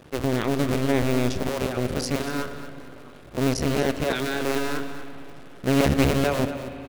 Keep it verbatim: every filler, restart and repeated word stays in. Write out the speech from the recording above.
ونعوذ بالله من شرور أنفسنا ومن سيئات أعمالنا. من يهده الله